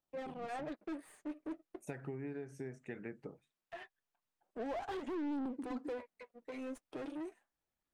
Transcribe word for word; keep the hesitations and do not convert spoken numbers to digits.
Qué raro, sí. Sacudir ese esqueleto. Guau, no puedo creer que nunca digas perro.